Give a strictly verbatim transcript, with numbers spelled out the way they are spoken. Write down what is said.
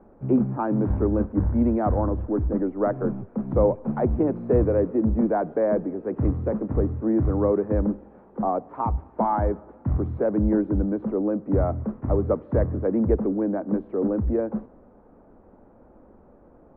eight-time Mister Olympia, beating out Arnold Schwarzenegger's record. So I can't say that I didn't do that bad because I came second place three years in a row to him, uh, top five for seven years in the Mister Olympia. I was upset because I didn't get to win that Mister Olympia.